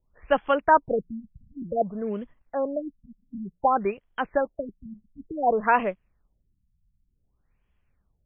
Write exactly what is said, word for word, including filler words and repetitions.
ਸਫ਼ਲਤਾ ਪ੍ਰਤੀ ਸਾਡਾ ਜਨੂੰਨ ਇਹਨਾਂ ਤਕਲੀਫ਼ਾਂ ਦੇ ਅਸਲ ਤੱਤ ਆ ਰਿਹਾ ਹੈ।